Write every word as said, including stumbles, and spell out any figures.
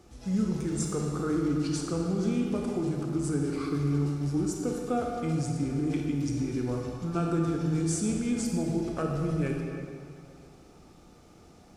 В Юргенском краеведческом музее подходит к завершению выставка «Изделия из дерева». Многодетные семьи смогут обменять